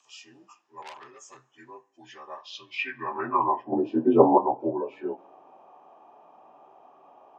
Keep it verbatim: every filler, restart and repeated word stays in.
cinc, la barrera efectiva pujarà sensiblement en els municipis amb menor població.